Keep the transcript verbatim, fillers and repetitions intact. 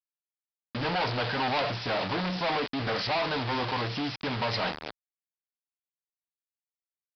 Не можна керуватися вимислами і державним великоросійським бажанням.